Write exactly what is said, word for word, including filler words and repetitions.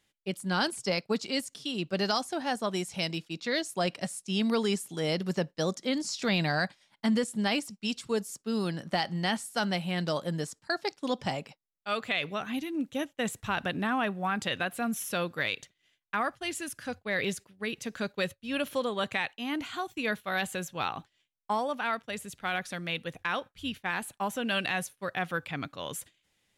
It's nonstick, which is key, but it also has all these handy features like a steam release lid with a built-in strainer and this nice beechwood spoon that nests on the handle in this perfect little peg. Okay, well, I didn't get this pot, but now I want it. That sounds so great. Our Place's cookware is great to cook with, beautiful to look at, and healthier for us as well. All of Our Place's products are made without P FAS, also known as forever chemicals.